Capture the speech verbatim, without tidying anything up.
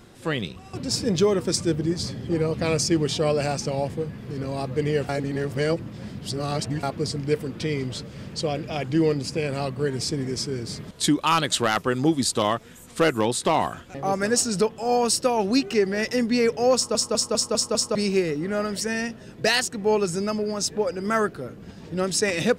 Freeney. Just enjoy the festivities, you know, kind of see what Charlotte has to offer. You know, I've been here fighting here for help, so I play some different teams, so I, I do understand how great a city this is. To Onyx rapper and movie star Fredro Starr. Oh man, this is the All-Star weekend, man. N B A All-Star star, star, star, star, star be here. You know what I'm saying? Basketball is the number one sport in America. You know what I'm saying? Hip